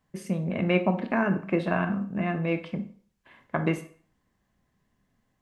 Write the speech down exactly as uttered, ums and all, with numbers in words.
Assim, é meio complicado, porque já, né, meio que cabeça